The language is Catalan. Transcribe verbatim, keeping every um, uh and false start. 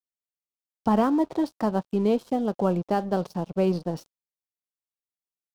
Paràmetres que defineixen la qualitat dels serveis destí.